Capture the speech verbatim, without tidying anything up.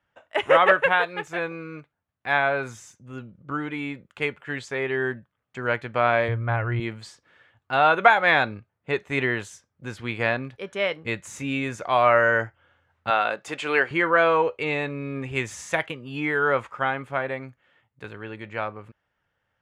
Robert Pattinson as the broody Caped Crusader, directed by Matt Reeves. Uh, the Batman hit theaters this weekend. It did. It sees our uh, titular hero in his second year of crime fighting. Does a really good job of